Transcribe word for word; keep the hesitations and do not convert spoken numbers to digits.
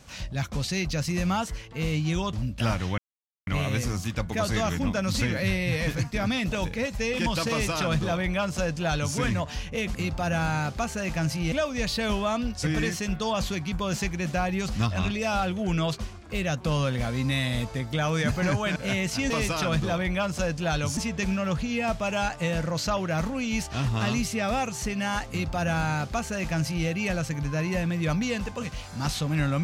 las cosechas y demás, eh, llegó... Claro, bueno. No, a veces así tampoco claro, sirve. Toda junta no, no sirve. Sí. Eh, efectivamente. ¿Qué te ¿Qué hemos hecho? Es la venganza de Tlaloc. Sí. Bueno, eh, eh, para pasa de canciller, Claudia Sheinbaum sí. presentó a su equipo de secretarios, Ajá. en realidad algunos. Era todo el gabinete, Claudia, pero bueno, eh, sí de hecho es la venganza de Tlaloc. Sí, tecnología para eh, Rosaura Ruiz, Ajá. Alicia Bárcena, eh, para pasa de Cancillería a la Secretaría de Medio Ambiente, porque más o menos lo mismo.